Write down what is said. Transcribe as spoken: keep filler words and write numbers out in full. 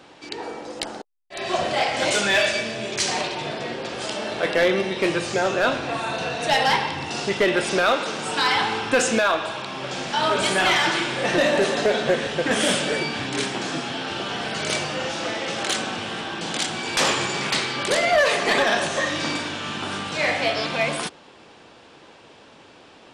Okay, you can dismount now. Do I what? You can dismount. Smile? Dismount. Oh, dismount. You're a fiddle horse.